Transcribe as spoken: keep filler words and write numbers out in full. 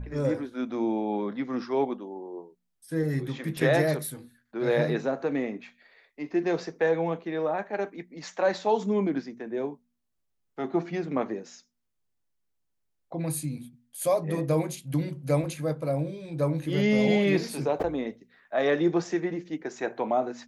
aqueles é. livros do, do livro-jogo do, Sei, do, do Steve Peter Jackson. Jackson. Do, uhum. é, exatamente. Entendeu? Você pega um aquele lá, cara, e extrai só os números, entendeu? Foi o que eu fiz uma vez. Como assim? Só do, é. da, onde, do, da onde que vai para um, da um que vai para outro? Isso, exatamente. Aí ali você verifica se a tomada, se